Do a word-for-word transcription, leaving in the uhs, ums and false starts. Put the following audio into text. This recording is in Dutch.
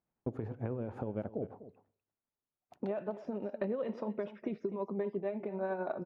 ook weer heel erg veel werk op. Ja, dat is een heel interessant perspectief. Het doet me ook een beetje denken uh,